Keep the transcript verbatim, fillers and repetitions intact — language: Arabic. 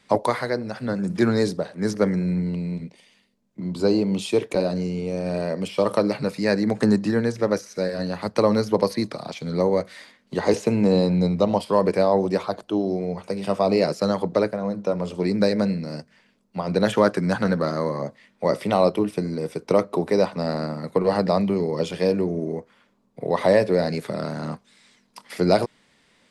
اوقع حاجه ان احنا نديله نسبه نسبه من من- زي من الشركه يعني، آه، من الشراكه اللي احنا فيها دي ممكن نديله نسبه، بس يعني حتى لو نسبه بسيطه عشان اللي هو يحس ان ان ده المشروع بتاعه ودي حاجته ومحتاج يخاف عليها. اصل انا خد بالك انا وانت مشغولين دايما، آه، وما عندناش وقت ان احنا نبقى واقفين على طول في ال... في التراك وكده. احنا كل واحد عنده اشغال و... وحياته يعني. ف في الاغلب